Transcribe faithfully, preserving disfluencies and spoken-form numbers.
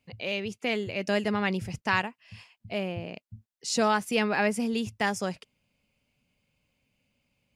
eh, viste el, eh, todo el tema manifestar. Eh, yo hacía a veces listas o